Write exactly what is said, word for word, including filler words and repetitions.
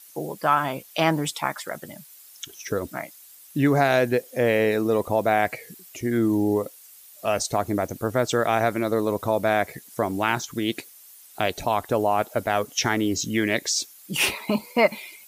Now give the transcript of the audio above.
will die, and there's tax revenue. It's true. Right. You had a little callback to us talking about the professor. I have another little callback from last week. I talked a lot about Chinese eunuchs.